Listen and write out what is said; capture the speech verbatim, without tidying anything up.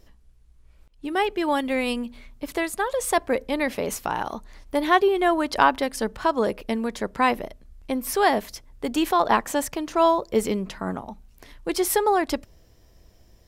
You might be wondering, if there's not a separate interface file, then how do you know which objects are public and which are private? In Swift, the default access control is internal, which is similar to